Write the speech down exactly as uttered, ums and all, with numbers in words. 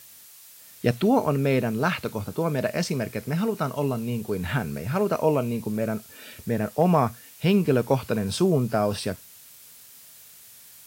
Ja tuo on meidän lähtökohta, tuo on meidän esimerkki, että me halutaan olla niin kuin hän. Me ei haluta olla niin kuin meidän, meidän oma henkilökohtainen suuntaus ja